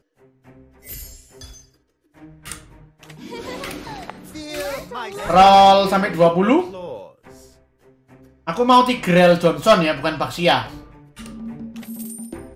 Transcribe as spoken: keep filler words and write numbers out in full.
Roll sampai dua puluh. Aku mau Tigreal Johnson ya, bukan Baxia.